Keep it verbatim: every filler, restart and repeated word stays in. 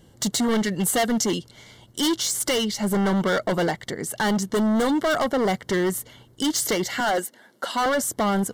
to two hundred seventy. Each state has a number of electors, and the number of electors each state has corresponds